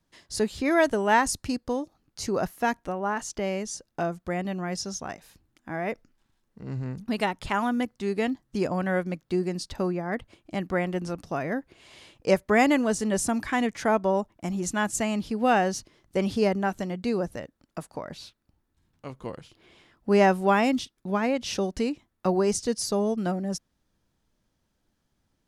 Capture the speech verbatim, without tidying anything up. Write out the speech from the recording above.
So here are the last people to affect the last days of Brandon Rice's life. All right. Mm-hmm. We got Callum McDougan, the owner of McDougan's Tow Yard and Brandon's employer. If Brandon was into some kind of trouble, and he's not saying he was, then he had nothing to do with it, of course. Of course. We have Wyatt, Wyatt Schulte, a wasted soul known as